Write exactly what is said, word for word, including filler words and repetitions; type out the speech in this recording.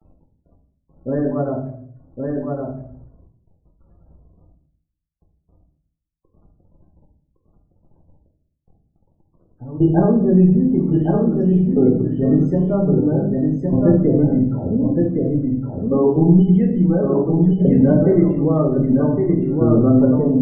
Oui, voilà. Oui, voilà. Ah oui, ah oui, j'avais vu quelque chose. Ah oui, j'avais vu quelque chose. Il y avait certains de il y avait certains. En fait, il y avait des troncs. En fait, il y avait des troncs. Au milieu du web, au milieu du web, tu vois, tu vois,